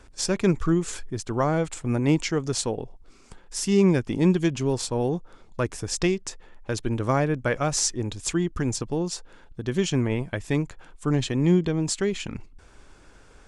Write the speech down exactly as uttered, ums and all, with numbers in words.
The second proof is derived from the nature of the soul, seeing that the individual soul, like the state, has been divided by us into three principles. The division may, I think, furnish a new demonstration.